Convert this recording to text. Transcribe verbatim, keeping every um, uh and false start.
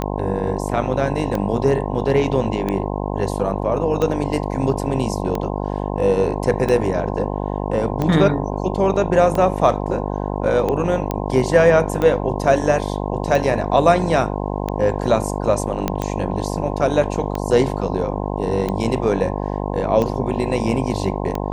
e, Selmo'dan değil de Moder, Modereidon diye bir restoran vardı. Orada da millet gün batımını izliyordu. E, tepede bir yerde. E, Budva Kotor'da biraz daha farklı. E, oranın gece hayatı ve oteller, otel yani Alanya e, klas klasmanını düşünebilirsin. Oteller çok zayıf kalıyor. E, yeni böyle e, Avrupa Birliği'ne yeni girecek bir